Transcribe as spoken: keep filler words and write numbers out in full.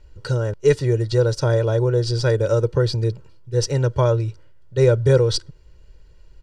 Con, if you're the jealous type, like what does it say? The other person that that's in the poly, they are better.